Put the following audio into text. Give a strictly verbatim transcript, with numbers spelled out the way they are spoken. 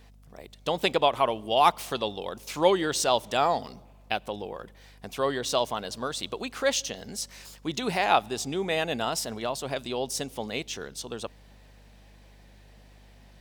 right? Don't think about how to walk for the Lord. Throw yourself down at the Lord and throw yourself on his mercy. But we Christians, we do have this new man in us, and we also have the old sinful nature. And so there's a